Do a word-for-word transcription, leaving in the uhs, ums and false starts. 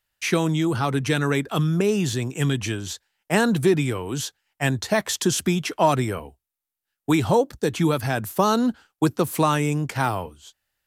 shown you how to generate amazing images and videos and text-to-speech audio. We hope that you have had fun with the flying cows.